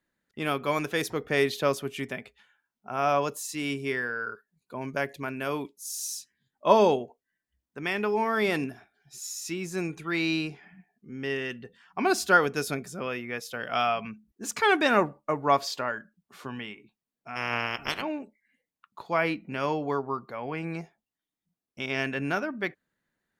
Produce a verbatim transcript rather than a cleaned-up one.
you know, go on the Facebook page. Tell us what you think. Uh, let's see here. Going back to my notes. Oh, The Mandalorian season three mid. I'm going to start with this one because I'll let you guys start. Um, this has kind of been a, a rough start for me. Uh, I don't quite know where we're going. And another big